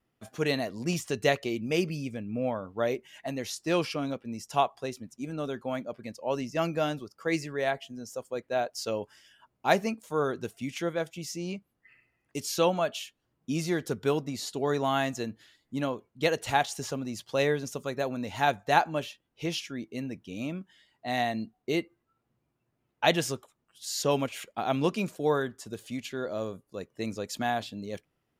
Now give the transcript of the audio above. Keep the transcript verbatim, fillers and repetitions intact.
put in at least a decade, maybe even more, right? And they're still showing up in these top placements, even though they're going up against all these young guns with crazy reactions and stuff like that. So I think for the future of F G C, it's so much easier to build these storylines and, you know, get attached to some of these players and stuff like that when they have that much history in the game. And it, I just look so much, I'm looking forward to the future of like things like Smash and the F G C